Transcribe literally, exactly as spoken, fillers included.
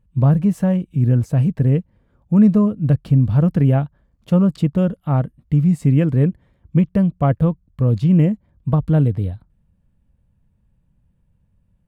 ᱵᱟᱨᱜᱮᱥᱟᱭ ᱤᱨᱟᱹᱞ ᱥᱟᱹᱦᱤᱛ ᱨᱮ, ᱩᱱᱤ ᱫᱚ ᱫᱚᱠᱠᱷᱤᱱ ᱵᱷᱟᱨᱚᱛ ᱨᱮᱭᱟᱜ ᱪᱚᱞᱚᱛᱪᱤᱛᱟᱹᱨ ᱟᱨ ᱴᱤᱵᱷᱤ ᱥᱤᱨᱤᱭᱟᱞ ᱨᱮᱱ ᱢᱤᱫᱴᱟᱝ ᱯᱟᱴᱷᱚᱠ ᱯᱨᱚᱡᱤᱱ ᱮ ᱵᱟᱯᱞᱟ ᱞᱮᱫᱮᱭᱟ ᱾